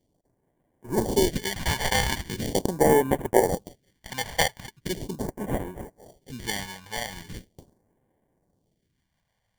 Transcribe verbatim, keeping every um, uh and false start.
This is secondary metabolic and affects different behavior in varying ways.